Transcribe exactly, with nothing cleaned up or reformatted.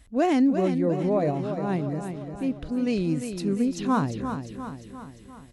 When will your Royal Highness be pleased to retire?